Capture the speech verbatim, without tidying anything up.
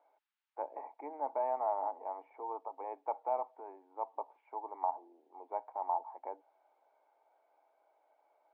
احكي لنا بقى انا يعني الشغل. طب انت بتعرف تظبط الشغل مع المذاكرة مع الحاجات